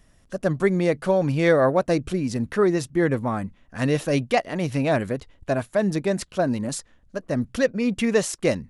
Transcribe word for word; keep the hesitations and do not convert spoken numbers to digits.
Let them bring me a comb here or what they please and curry this beard of mine, and if they get anything out of it that offends against cleanliness, let them clip me to the skin.